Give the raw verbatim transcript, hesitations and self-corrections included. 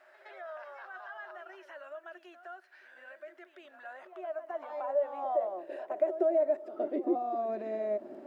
Se mataban de risa los dos Marquitos y de repente pim, lo despierta y el padre, ¿viste? Acá estoy, acá estoy. Pobre.